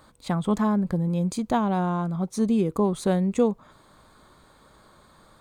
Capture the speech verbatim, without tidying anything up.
想说他可能年纪大了啊，然后资历也够深，就